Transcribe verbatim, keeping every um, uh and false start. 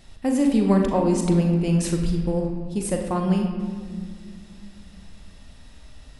As if you weren't always doing things for people, he said fondly.